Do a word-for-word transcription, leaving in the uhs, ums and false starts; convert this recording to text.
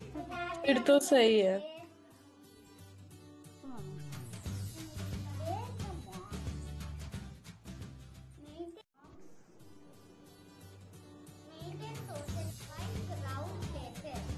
फिर तो सही है। Maintain social. Why crowd cafe?